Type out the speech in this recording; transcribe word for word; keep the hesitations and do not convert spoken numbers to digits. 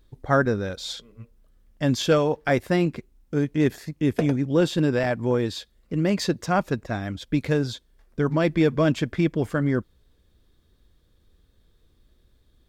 part of this. Mm-hmm. And so I think if if you listen to that voice, it makes it tough at times because there might be a bunch of people from your